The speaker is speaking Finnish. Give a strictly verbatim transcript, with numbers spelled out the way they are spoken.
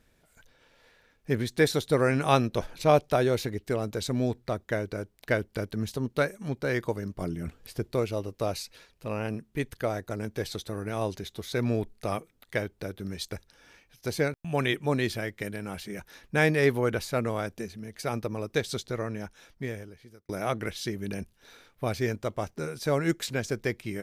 Esimerkiksi testosteronin anto saattaa joissakin tilanteissa muuttaa käyttäytymistä, mutta, mutta ei kovin paljon. Sitten toisaalta taas tällainen pitkäaikainen testosteronin altistus, se muuttaa käyttäytymistä. Että se on moni, monisäikeinen asia. Näin ei voida sanoa, että esimerkiksi antamalla testosteronia miehelle siitä tulee aggressiivinen, vaan siihen tapahtuu, se on yksi näistä tekijöistä.